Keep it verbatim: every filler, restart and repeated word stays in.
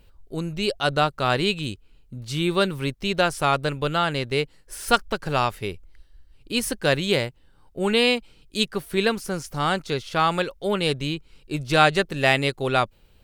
उं'दी अदाकारी गी जीवन वृत्ति दा साधन बनाने दे सख्त खलाफ हे, इस करियै उ'नें इक फिल्म संस्थान च शामल होने दी इजाज़त लैने कोला